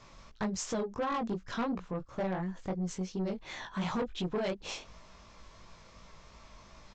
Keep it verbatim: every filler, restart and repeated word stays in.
"I'm so glad you've come before Clara," said Missus Hewitt. "I hoped you would.